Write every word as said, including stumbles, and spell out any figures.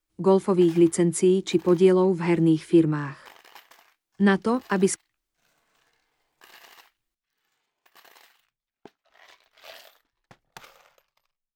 golfových licencií či podielov v herných firmách. Na to, aby